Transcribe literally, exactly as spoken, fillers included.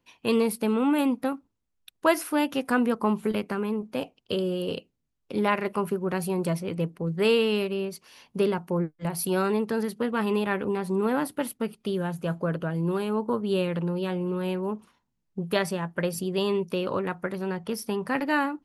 En este momento, pues fue que cambió completamente eh, la reconfiguración ya sea de poderes, de la población, entonces pues va a generar unas nuevas perspectivas de acuerdo al nuevo gobierno y al nuevo, ya sea presidente o la persona que esté encargada.